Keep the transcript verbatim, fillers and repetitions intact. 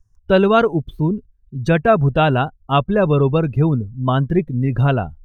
तलवार उपसून जटाभुताला आपल्याबरोबर घेऊन मांत्रिक निघाला.